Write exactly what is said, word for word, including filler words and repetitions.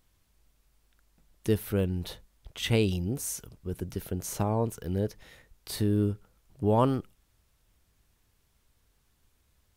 different chains with the different sounds in it to one